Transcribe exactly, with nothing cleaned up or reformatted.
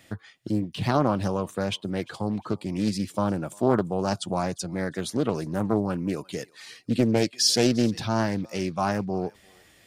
You can count on HelloFresh to make home cooking easy, fun, and affordable. That's why it's America's literally number one meal kit. You can make saving time a viable